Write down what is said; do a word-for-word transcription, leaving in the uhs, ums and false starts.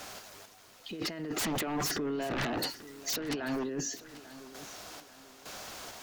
He attended Saint John's School, Leatherhead, studied languages.